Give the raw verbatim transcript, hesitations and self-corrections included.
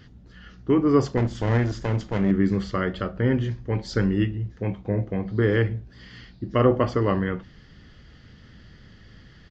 Todas as condições estão disponíveis no site atende ponto semig ponto com ponto br e para o parcelamento